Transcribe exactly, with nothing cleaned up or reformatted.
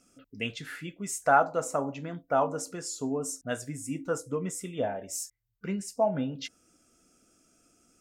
Identifica o estado da saúde mental das pessoas nas visitas domiciliares, principalmente